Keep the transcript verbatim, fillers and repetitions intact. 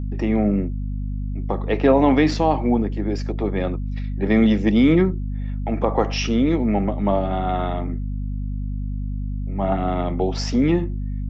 tem um, um pacote. É que ela não vem só a runa, que esse que eu tô vendo. Ele vem um livrinho, um pacotinho, uma, uma, uma bolsinha